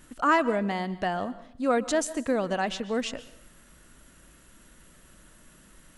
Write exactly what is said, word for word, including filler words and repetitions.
If I were a man, Belle, you are just the girl that I should worship.